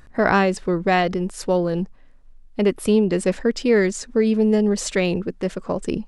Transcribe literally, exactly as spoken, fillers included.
Her eyes were red and swollen, and it seemed as if her tears were even then restrained with difficulty.